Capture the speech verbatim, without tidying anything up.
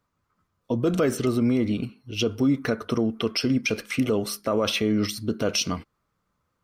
"Obydwaj zrozumieli, że bójka, którą toczyli przed chwilą, stała się już zbyteczna."